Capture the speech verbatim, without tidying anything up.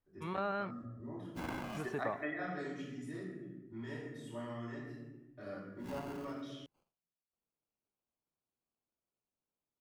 Ben, je C'est sais pas. agréable à utiliser, mais soyons honnêtes, heu, not too much.